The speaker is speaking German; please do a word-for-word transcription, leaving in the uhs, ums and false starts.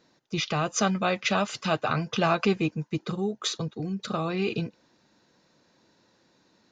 Die Staatsanwaltschaft hat Anklage wegen Betrugs und Untreue in